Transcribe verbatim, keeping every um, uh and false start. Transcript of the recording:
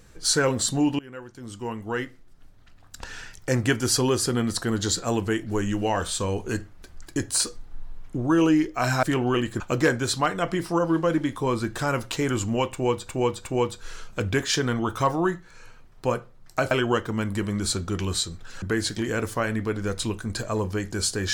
sailing smoothly and everything's going great. And give this a listen, and it's going to just elevate where you are. So it it's really, I feel really good. Again, this might not be for everybody because it kind of caters more towards towards towards addiction and recovery, but I highly recommend giving this a good listen. Basically edify anybody that's looking to elevate this station.